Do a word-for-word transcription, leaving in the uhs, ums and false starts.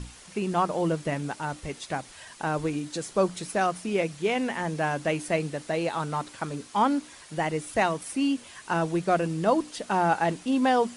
Not all of them are pitched up. Uh, we just spoke to Cell C again, and uh, they saying that they are not coming on. That is Cell C. Uh, we got a note, uh, an email